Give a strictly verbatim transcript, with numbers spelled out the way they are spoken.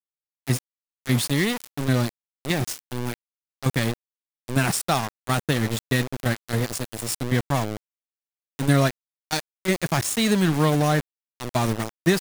Is, are you serious? And they're like, yes. And I'm like, okay. And then I stop right there, just dead. Right, I guess this is going to be a problem. And they're like, I, if I see them in real life, I'll bother them. This